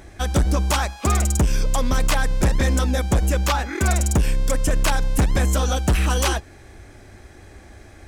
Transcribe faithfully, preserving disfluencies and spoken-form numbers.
Oh my god, baby, I'm there with your butt. Got your tap, tap, and solo the halat.